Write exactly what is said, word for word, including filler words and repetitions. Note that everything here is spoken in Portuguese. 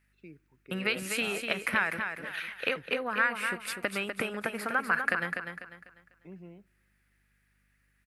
Investir é caro. Eu, eu acho que também tem muita questão da marca, né? Uhum.